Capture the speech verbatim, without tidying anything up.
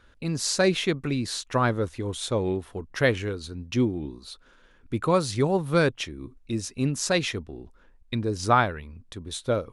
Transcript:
Insatiably striveth your soul for treasures and jewels, because your virtue is insatiable in desiring to bestow.